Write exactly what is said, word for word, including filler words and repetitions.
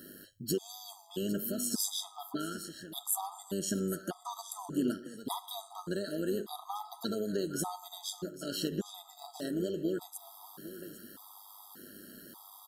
Jain first examination ಇಲ್ಲ, ಅಂದರೆ ಅವರಿಗೆ ಕರ್ನಾಟಕದ ಒಂದು ಎಕ್ಸಾಮಿನೇಷನ್ ಶೆಡ್ಯೂಲ್ ಆನ್ಯುವಲ್ ಬೋರ್ಡ್